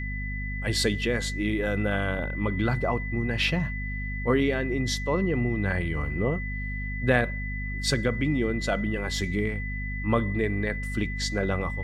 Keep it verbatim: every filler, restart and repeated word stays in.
I suggest uh, na mag-log out muna siya or i-uninstall niya muna yon, no? That sa gabing yon, sabi niya nga, sige, magne-Netflix na lang ako